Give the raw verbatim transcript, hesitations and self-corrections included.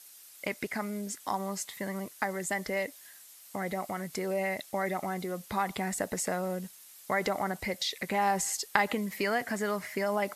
it becomes almost feeling like I resent it, or I don't want to do it, or I don't want to do a podcast episode, or I don't want to pitch a guest. I can feel it because it'll feel like